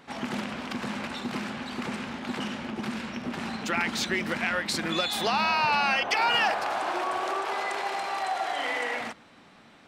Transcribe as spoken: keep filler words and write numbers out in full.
Drag screen for Eriksson, who lets fly. Got it!